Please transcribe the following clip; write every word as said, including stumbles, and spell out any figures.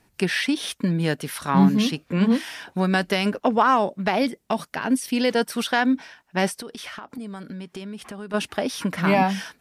Geschichten mir die Frauen mhm. schicken, mhm. wo ich mir denke, oh wow, weil auch ganz viele dazu schreiben, weißt du, ich habe niemanden, mit dem ich darüber sprechen kann. Ja.